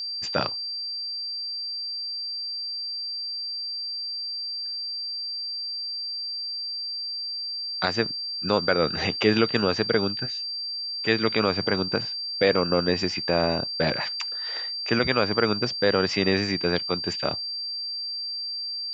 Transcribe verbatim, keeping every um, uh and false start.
Estado. Hace, no, perdón, ¿qué es lo que no hace preguntas? ¿Qué es lo que no hace preguntas, pero no necesita, ver, ¿qué es lo que no hace preguntas, pero sí necesita ser contestado?